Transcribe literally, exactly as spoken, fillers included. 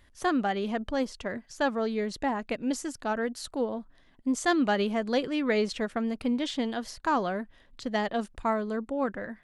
Somebody had placed her, several years back, at Missus Goddard's school, and somebody had lately raised her from the condition of scholar to that of parlor boarder.